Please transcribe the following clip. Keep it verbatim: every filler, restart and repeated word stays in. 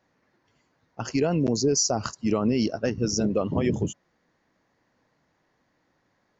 اخیراً موضع سختگیرانهای علیه زندانهای خصوصی